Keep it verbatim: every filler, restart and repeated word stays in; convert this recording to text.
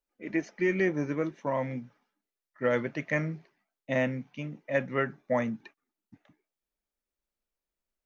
It is clearly visible from Grytviken and King Edward Point.